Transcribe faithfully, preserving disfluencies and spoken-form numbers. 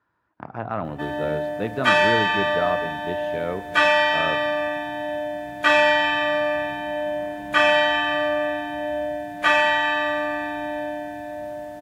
I, I don't want to lose those. They've done a really good job in this show of